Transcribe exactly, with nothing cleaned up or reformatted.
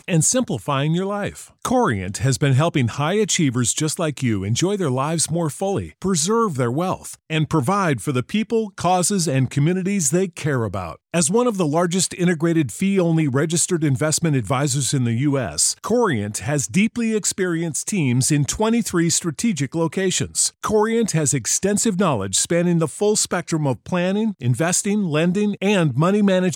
and simplifying your life. Corient has been helping high achievers just like you enjoy their lives more fully, preserve their wealth, and provide for the people, causes, and communities they care about. As one of the largest integrated fee-only registered investment advisors in the U S, Corient has deeply experienced teams in twenty-three strategic locations. Corient has extensive knowledge spanning the full spectrum of planning, investing, lending, and money management